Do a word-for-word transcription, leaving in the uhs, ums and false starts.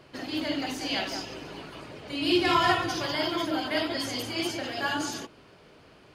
Την ίδια ώρα που σχολιάζουμε στον Απρέποντα σε εστίες υπερμετάδοση